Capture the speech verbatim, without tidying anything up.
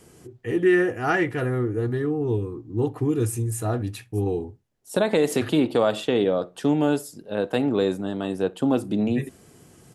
Ele é. Ai, cara, é meio loucura, assim, sabe? Tipo. Será que é esse aqui que eu achei, ó? Tumors, é, tá em inglês, né? Mas é Tumors Beneath.